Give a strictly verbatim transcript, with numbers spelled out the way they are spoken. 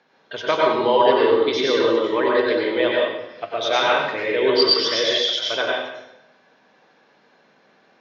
Es va commoure la notícia del matrimoni de Canyamel, a pesar que era un succés esperat.